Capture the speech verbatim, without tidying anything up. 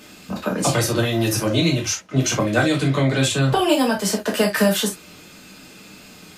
odpowiedź. A państwo do niej nie dzwonili, nie, nie przypominali o tym kongresie? Pomnij na Matysek, tak jak wszyscy.